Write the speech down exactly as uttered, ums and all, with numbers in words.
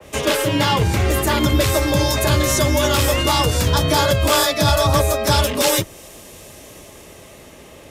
Stressing out, it's time to make a move, time to show what I'm about. I gotta grind, gotta hustle, gotta go.